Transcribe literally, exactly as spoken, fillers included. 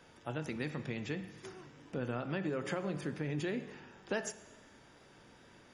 I don't think they're from P N G, but uh, maybe they were travelling through P N G. That's